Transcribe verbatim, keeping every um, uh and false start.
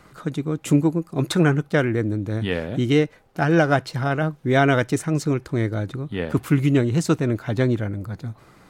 커지고 중국은 엄청난 흑자를 냈는데 예. 이게 달러가치 하락, 위안화가치 상승을 통해 가지고 예. 그 불균형이 해소되는 과정이라는 거죠.